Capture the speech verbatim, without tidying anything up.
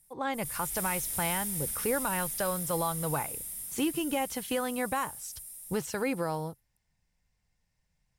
Outline a customized plan with clear milestones along the way so you can get to feeling your best with Cerebral.